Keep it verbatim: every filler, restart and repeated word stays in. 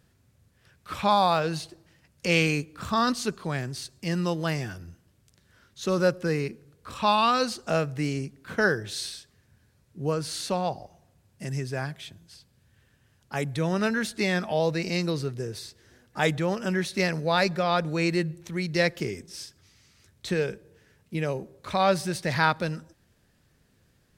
caused a consequence in the land, so that the cause of the curse was Saul and his actions. I don't understand all the angles of this. I don't understand why God waited three decades to, you know, cause this to happen.